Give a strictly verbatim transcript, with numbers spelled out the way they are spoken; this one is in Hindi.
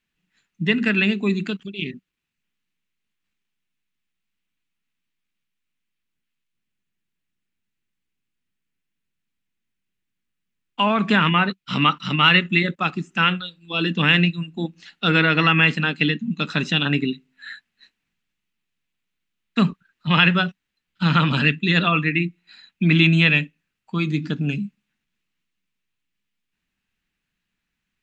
दिन कर लेंगे, कोई दिक्कत थोड़ी है। और क्या, हमारे हम, हमारे प्लेयर पाकिस्तान वाले तो हैं नहीं कि उनको अगर अगला मैच ना खेले तो उनका खर्चा ना निकले। तो हमारे पास, हाँ, हमारे प्लेयर ऑलरेडी मिलीनियर है, कोई दिक्कत नहीं।